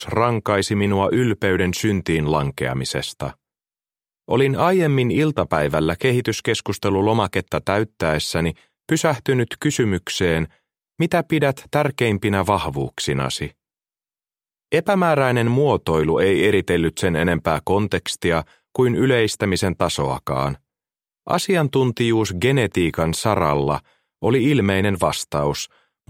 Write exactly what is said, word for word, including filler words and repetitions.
rankaisi minua ylpeyden syntiin lankeamisesta. Olin aiemmin iltapäivällä kehityskeskustelulomaketta täyttäessäni pysähtynyt kysymykseen, mitä pidät tärkeimpinä vahvuuksinasi. Epämääräinen muotoilu ei eritellyt sen enempää kontekstia kuin yleistämisen tasoakaan. Asiantuntijuus genetiikan saralla oli ilmeinen vastaus,